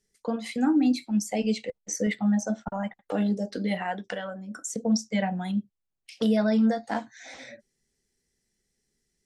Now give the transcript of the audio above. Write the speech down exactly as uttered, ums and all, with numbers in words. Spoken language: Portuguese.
quando finalmente consegue, as pessoas começam a falar que pode dar tudo errado para ela nem se considerar mãe. E ela ainda tá